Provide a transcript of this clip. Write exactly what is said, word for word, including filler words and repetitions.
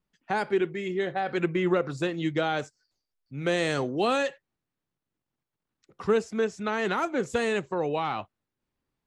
Happy to be here. Happy to be representing you guys. Man, what Christmas night? And I've been saying it for a while.